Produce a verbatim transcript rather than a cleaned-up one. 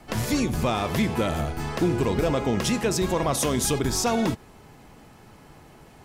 Viva a Vida, um programa com dicas e informações sobre saúde.